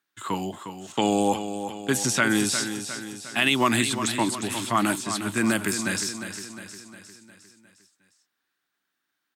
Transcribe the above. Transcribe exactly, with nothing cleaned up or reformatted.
Cool. Cool. For, for business owners, business owners, anyone who's anyone responsible who's for finances within their business. business.